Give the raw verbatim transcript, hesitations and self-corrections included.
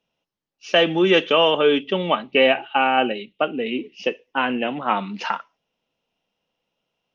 細妹約咗我去中環嘅亞厘畢里食晏飲下午茶